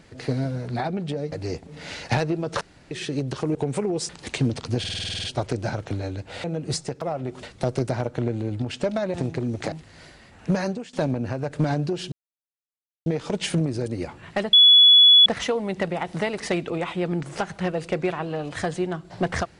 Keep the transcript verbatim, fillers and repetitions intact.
العام الجاي عليه هذه ما تخليش يدخلوا لكم في الوسط كي ما تقدرش تعطي ظهرك لان الاستقرار اللي تعطي ظهرك للمجتمع اللي نكلمك ما عندوش ثمن هذاك ما عندوش ما يخرجش في الميزانيه. ألا تخشون من تبعات ذلك سيد يحيى من الضغط هذا الكبير على الخزينه؟ ما تخاف